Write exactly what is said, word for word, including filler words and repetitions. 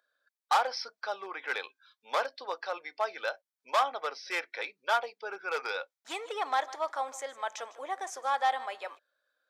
அரசு கல்லூரிகளில் மருத்துவ கல்வி பயில மாணவர் சேர்க்கை நடைபெறுகிறது. இந்திய மருத்துவ கவுன்சில் மற்றும் உலக சுகாதார மையம்